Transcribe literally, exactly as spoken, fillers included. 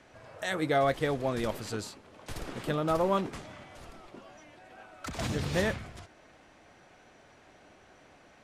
There we go. I killed one of the officers. I kill another one. Just here.